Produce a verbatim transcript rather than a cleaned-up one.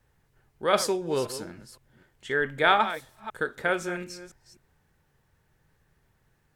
Russell Wilson, Jared Goff, Kirk Cousins,